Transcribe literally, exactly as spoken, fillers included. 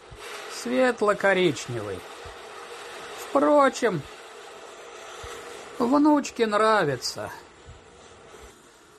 светло-коричневый. Впрочем, внучке нравится.